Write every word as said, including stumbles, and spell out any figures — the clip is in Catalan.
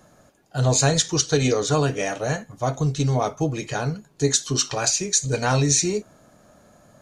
En els anys posteriors a la guerra va continuar publicant textos clàssics d'anàlisi.